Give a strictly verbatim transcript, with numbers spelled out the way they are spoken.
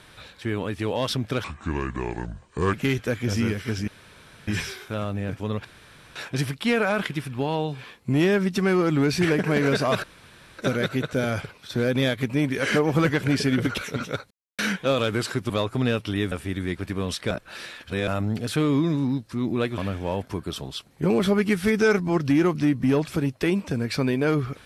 So jy uit jou asem teruggekry daarin. Ek het, ek is hier, ek is hier. Ja, nee, ek wonder. Is die verkeer erg, het jy verdwaal? Nee, weet jy, my horlosie lyk my was agter. Ek het, uh, so nee, ek het nie, ek kan ongelukkig nie sê die verkeer. Ja, right, dis goed. Welkom in die ateljee vir hierdie week wat jy by ons kan. Um, so, hoe, hoe, hoe, hoe lyk het? Waar fokus ons? Jongens, gaan 'n bietjie verder borduur op die beeld van die tent, en ek sal net nou